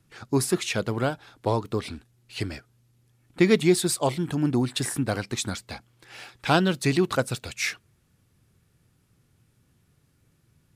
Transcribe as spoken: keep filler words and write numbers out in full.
өсөх чадвараа боогдуулна хэмэв. Тэгэд Есүс олон түмэнд үйлчилсэн дагалдагч нартай та нар зэлүүд газарт очив.